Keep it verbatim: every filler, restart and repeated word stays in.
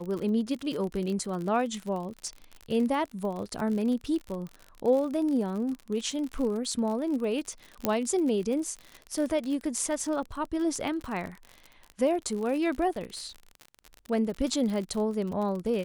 will immediately open into a large vault. In that vault are many people, old and young, rich and poor, small and great, wives and maidens, so that you could settle a populous empire. There too are your brothers." When the pigeon had told him all this,